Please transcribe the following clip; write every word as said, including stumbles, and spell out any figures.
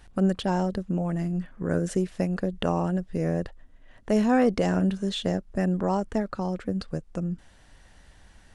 When the child of morning, rosy-fingered dawn, appeared, they hurried down to the ship and brought their cauldrons with them.